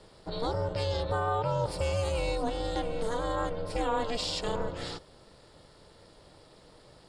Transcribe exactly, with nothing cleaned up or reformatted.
أمر بالمعروف ولا انهى عن فعل الشر